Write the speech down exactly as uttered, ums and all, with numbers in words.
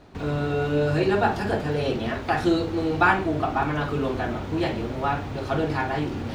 เออเฮ้ยแล้วแบบถ้าเกิดทะเลอย่างเงี้ยแต่คือมึงบ้านกูกับบ้านมะนาวคือรวมกันแบบผู้ใหญ่เยอะมึงว่าเดี๋ยวเขาเดินทางได้อยู่